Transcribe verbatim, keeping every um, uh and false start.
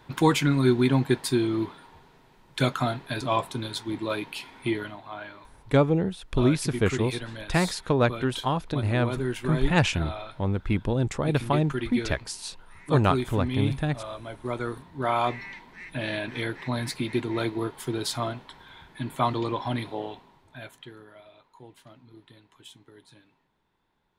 Unfortunately, we don't get to duck hunt as often as we'd like here in Ohio. Governors, police uh, officials, tax collectors often have compassion right, uh, on the people and try to find pretexts for not collecting for me, the tax. Uh, my brother Rob and Eric Polanski did the legwork for this hunt and found a little honey hole after uh, Cold Front moved in, pushed some birds in.